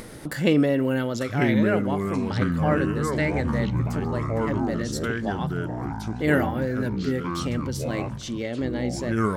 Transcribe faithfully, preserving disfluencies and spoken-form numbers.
Came in when I was like, all right, I'm gonna walk from my car to this thing, and then it took like ten minutes to walk. You know, in a big campus like G M, and I said,